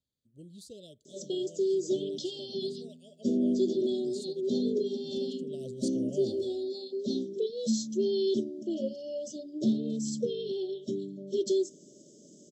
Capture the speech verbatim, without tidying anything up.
when you say like, oh, spaces and keys to the millennium, to the millennium, every street appears, and I swear you just